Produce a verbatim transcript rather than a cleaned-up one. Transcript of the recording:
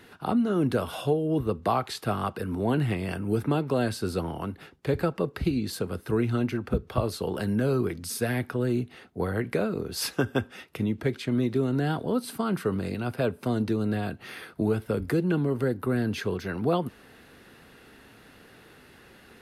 I'm known to hold the box top in one hand with my glasses on, pick up a piece of a three hundred put puzzle, and know exactly where it goes. Can you picture me doing that? Well, it's fun for me, and I've had fun doing that with a good number of our grandchildren. Well,